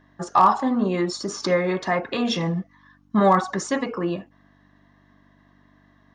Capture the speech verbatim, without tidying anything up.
is often used to stereotype Asian, more specifically